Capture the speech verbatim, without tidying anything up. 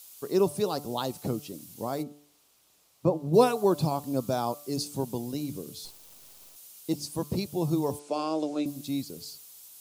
it'll feel like life coaching, right? But what we're talking about is for believers. It's for people who are following Jesus.